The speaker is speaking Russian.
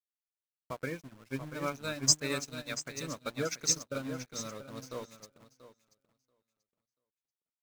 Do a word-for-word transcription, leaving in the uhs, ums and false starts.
По-прежнему жизненно важна и настоятельно необходима поддержка со стороны международного сообщества.